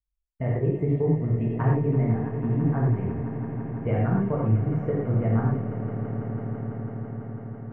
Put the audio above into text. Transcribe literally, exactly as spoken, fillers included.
Er dreht sich um und sieht einige Männer, die ihn ansehen. Der Mann vor ihm hustet und der Mann